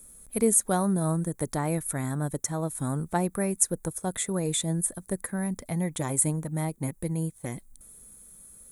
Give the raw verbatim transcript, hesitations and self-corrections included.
It is well known that the diaphragm of a telephone vibrates with the fluctuations of the current energizing the magnet beneath it.